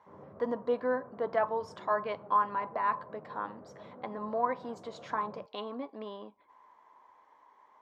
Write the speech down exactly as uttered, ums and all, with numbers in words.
then the bigger the devil's target on my back becomes, and the more he's just trying to aim at me